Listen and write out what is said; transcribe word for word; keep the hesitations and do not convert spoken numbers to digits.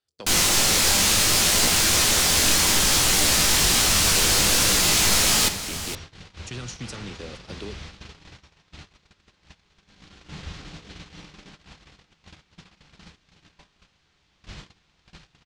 懂吗？一点点，就像序章里的很多。